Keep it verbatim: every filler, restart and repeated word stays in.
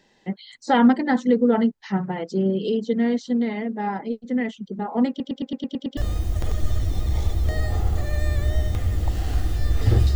তো আমাকে না আসলে এগুলো অনেক ভাবায় যে এই জেনারেশনের বা এই জেনারেশন কি বা অনেকে